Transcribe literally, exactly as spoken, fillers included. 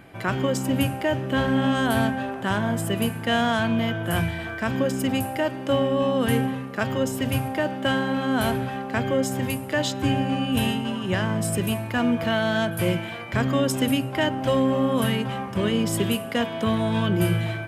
Kako si vika ta, ta se vika Aneta, kako si vika toj, kako se vika ta, kako se vikaš ti, ja se vikam Kate, kako se vika toj, toj se vika Toni.